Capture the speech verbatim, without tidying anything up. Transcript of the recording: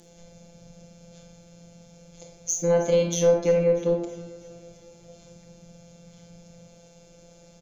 Смотреть Джокер ютуб.